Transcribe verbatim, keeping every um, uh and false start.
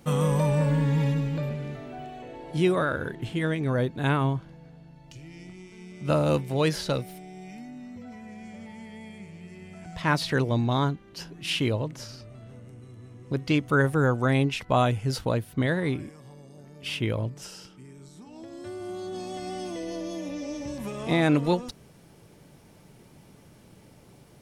You are hearing right now the voice of Pastor Lamont Shields, with Deep River arranged by his wife Mary Shields. And we'll